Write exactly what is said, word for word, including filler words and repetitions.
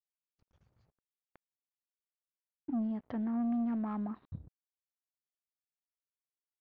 Нет, она у меня мама.